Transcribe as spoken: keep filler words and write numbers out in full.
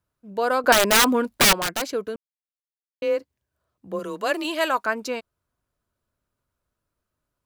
बरो गायना म्हूण तोमाटां शेंवटून बरोबर न्ही हें लोकांचें.